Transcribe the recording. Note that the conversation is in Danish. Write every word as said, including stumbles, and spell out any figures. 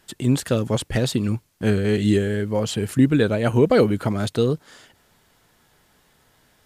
indskrevet vores pas endnu øh, i øh, vores flybilletter. Jeg håber jo, vi kommer afsted.